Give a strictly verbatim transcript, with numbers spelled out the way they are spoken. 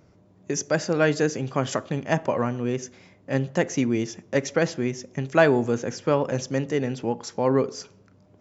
it specialises in constructing airport runways and taxiways expressways and flyovers as well as maintenance works for roads